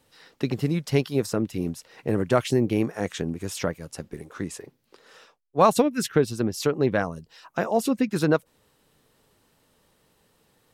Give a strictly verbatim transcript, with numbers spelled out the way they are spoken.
the continued tanking of some teams, and a reduction in game action because strikeouts have been increasing. While some of this criticism is certainly valid, I also think there's enough